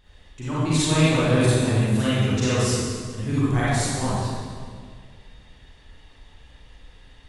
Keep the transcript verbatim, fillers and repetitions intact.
Do not be swayed by those who have inflamed your jealousy, and who could practice want.